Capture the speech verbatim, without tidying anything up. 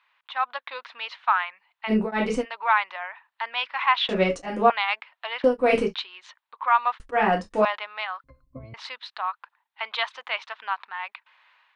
Chop the cooked meat fine and grind it in the grinder, and make a hash of it and one egg, a little grated cheese, a crumb of bread boiled in milk or in soup stock, and just a taste of nutmeg.